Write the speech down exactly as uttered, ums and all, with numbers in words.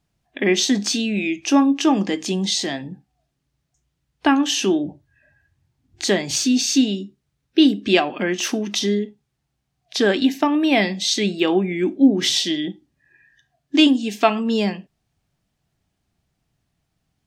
而是基于庄重的精神。当属枕嬉戏，必表而出之，这一方面是由于务实，另一方面